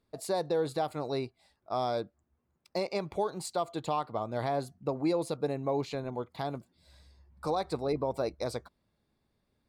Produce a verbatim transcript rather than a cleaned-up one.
That said, there is definitely uh, important stuff to talk about, and there has the wheels have been in motion, and we're kind of collectively, both like as a